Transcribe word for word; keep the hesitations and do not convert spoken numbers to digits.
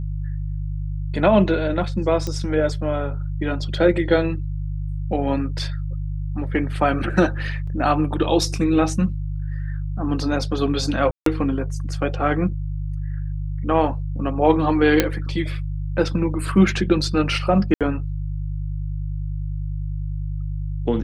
Genau, und äh, nach den Basis sind wir erstmal wieder ins Hotel gegangen und haben auf jeden Fall den Abend gut ausklingen lassen. Haben uns dann erstmal so ein bisschen erholt von den letzten zwei Tagen. Genau, und am Morgen haben wir effektiv erstmal nur gefrühstückt und sind an den Strand gegangen. Und